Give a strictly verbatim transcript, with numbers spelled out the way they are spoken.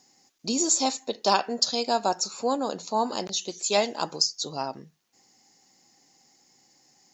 Dieses Heft mit Datenträger war zuvor nur in Form eines speziellen Abos zu haben.